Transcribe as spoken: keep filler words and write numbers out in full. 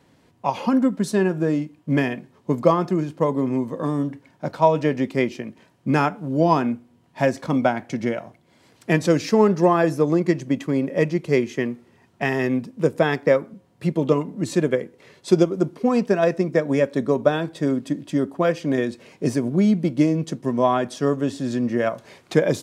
one hundred percent of the men who have gone through his program who have earned a college education, not one has come back to jail. And so Sean drives the linkage between education and the fact that people don't recidivate. So the, the point that I think that we have to go back to, to, to your question is, is if we begin to provide services in jail to